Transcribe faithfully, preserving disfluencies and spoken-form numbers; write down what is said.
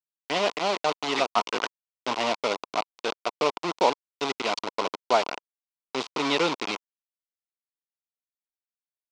Jag gillar matcher som hänger för att få kontroll lite grann som att kolla på Twilight. De springer runt i